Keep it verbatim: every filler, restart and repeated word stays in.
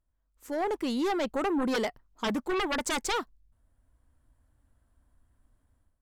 போனுக்கு இஎம்ஐ கூட முடியல, அதுக்குள்ள உடைச்சாச்சா?